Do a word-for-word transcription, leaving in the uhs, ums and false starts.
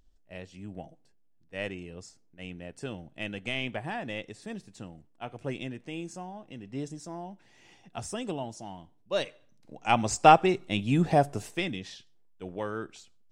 as you want. That is, name that tune. And the game behind that is finish the tune. I can play any theme song, any Disney song, a sing-along song. But I'm going to stop it, and you have to finish the words